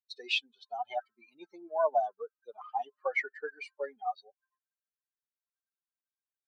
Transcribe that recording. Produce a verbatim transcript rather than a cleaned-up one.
station does not have to be anything more elaborate than a high-pressure trigger spray nozzle